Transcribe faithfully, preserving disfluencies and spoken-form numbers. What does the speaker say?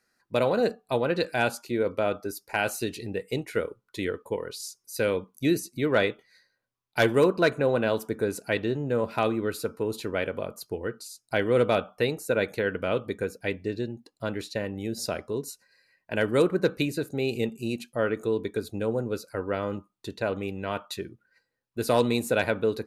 But I want to I wanted to ask you about this passage in the intro to your course. So you you write, I wrote like no one else because I didn't know how you were supposed to write about sports. I wrote about things that I cared about because I didn't understand news cycles. And I wrote with a piece of me in each article because no one was around to tell me not to. This all means that I have built a